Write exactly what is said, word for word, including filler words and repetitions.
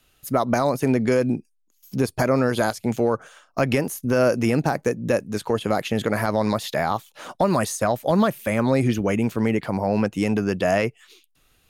It's about balancing the good this pet owner is asking for against the the impact that that this course of action is going to have on my staff, on myself, on my family who's waiting for me to come home at the end of the day.